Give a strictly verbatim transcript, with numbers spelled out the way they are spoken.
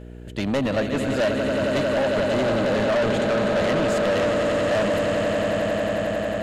fifty million, like this is a big corporate deal in Irish terms by any scale. Um,